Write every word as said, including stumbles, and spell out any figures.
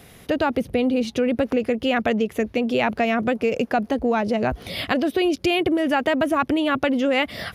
तो, तो आप स्पेंट हिस्ट्री पर क्लिक करके यहाँ पर देख सकते हैं कि आपका यहाँ पर कब तक वो आ जाएगा। और दोस्तों इंस्टेंट मिल जाता है, बस आपने यहाँ पर जो है